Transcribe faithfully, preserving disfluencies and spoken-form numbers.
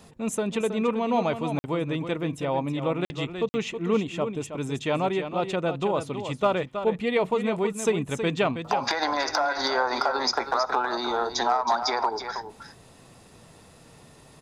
Însă, în cele din urmă, nu a mai fost nevoie de intervenția oamenilor legii. Totuși, luni șaptesprezece ianuarie, la cea de-a doua solicitare, pompierii au fost nevoiți să intre pe geam. Pompierii militari din cadrul Inspectoratului General Magheru